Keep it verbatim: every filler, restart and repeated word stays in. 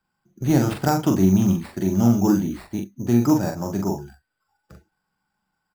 Vi è lo strato dei ministri non gollisti del governo De Gaulle.